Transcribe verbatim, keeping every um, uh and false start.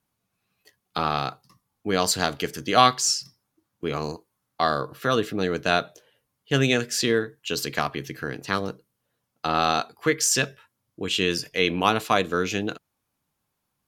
Uh, we also have Gift of the Ox. We all are fairly familiar with that. Healing Elixir, just a copy of the current talent. Uh, Quick Sip, which is a modified version